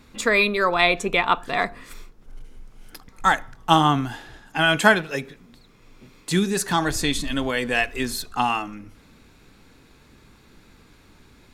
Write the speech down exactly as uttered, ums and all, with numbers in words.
train your way to get up there. All right. Um, and I'm trying to like do this conversation in a way that is um,